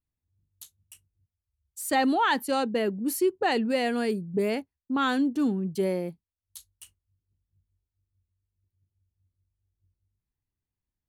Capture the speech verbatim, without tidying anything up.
Sẹ̀mó àti ọbẹ̀ ẹ̀gúsí pẹ̀lú ẹran ìgbẹ́ máa ń dùn jẹ.